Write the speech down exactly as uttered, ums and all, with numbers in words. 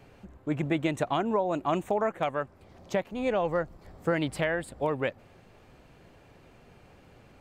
We can begin to unroll and unfold our cover, checking it over for any tears or rip.